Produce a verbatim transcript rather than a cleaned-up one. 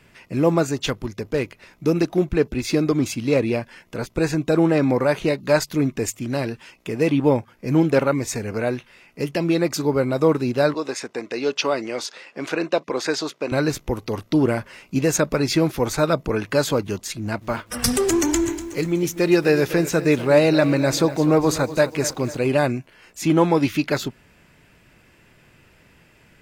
en Lomas de Chapultepec, donde cumple prisión domiciliaria tras presentar una hemorragia gastrointestinal que derivó en un derrame cerebral. El también exgobernador de Hidalgo, de setenta y ocho años, enfrenta procesos penales por tortura y desaparición forzada por el caso Ayotzinapa. El Ministerio de Defensa de Israel amenazó con nuevos ataques contra Irán si no modifica su